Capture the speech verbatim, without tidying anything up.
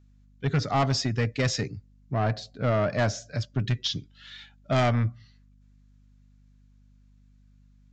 because obviously they're guessing, right, uh, as as prediction. Um,